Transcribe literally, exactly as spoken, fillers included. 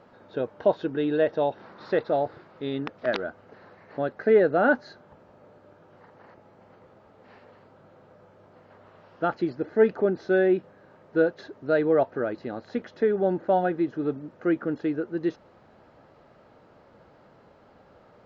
so possibly let off, set off in error. If I clear that, that is the frequency that they were operating on. six two one five is the frequency that the